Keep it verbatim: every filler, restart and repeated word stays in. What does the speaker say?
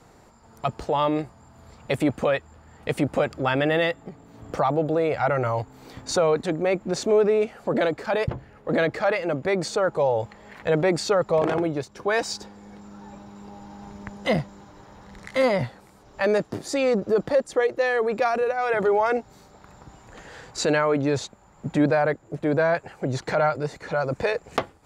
a plum. If you put, if you put lemon in it, probably, I don't know. So to make the smoothie, we're gonna cut it, we're gonna cut it in a big circle, in a big circle, and then we just twist. Eh, eh. And the, see the pits right there, we got it out, everyone. So now we just do that, do that. We just cut out this, cut out the pit.